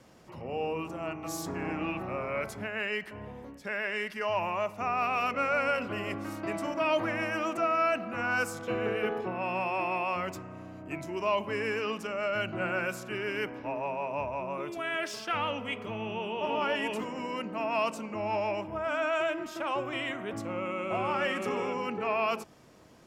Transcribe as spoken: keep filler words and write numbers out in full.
Gold and silver take, take your family, into the wilderness depart, into the wilderness depart. Where shall we go? I do not know. When shall we return? I do not